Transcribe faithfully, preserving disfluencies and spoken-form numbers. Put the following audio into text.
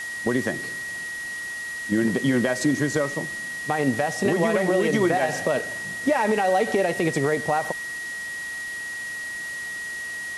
What do you think? You inv you investing in Truth Social? By investing in it, well, I don't really invest, invest, but yeah, I mean, I like it. I think it's a great platform.